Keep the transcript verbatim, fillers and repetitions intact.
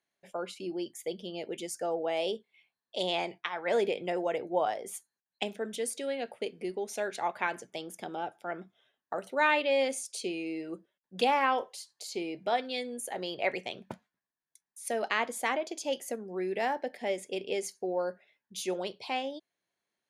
the first few weeks thinking it would just go away, and I really didn't know what it was. And from just doing a quick Google search, all kinds of things come up, from arthritis to gout to bunions. I mean, everything. So I decided to take some Ruta because it is for joint pain.